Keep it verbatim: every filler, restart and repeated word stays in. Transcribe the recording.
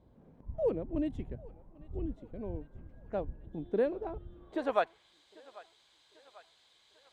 Bună, bunicică. Bunicică, nu ca un trenul, dar ce să faci?